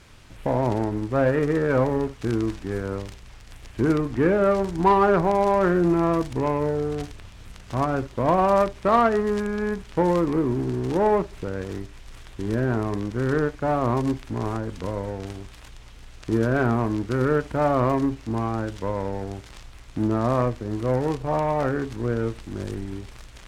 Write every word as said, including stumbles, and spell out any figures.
fond veil to give, to give my horn a blow. I thought I'd for Luo say, yonder comes my bow, yonder comes my bow. Nothing goes hard with me,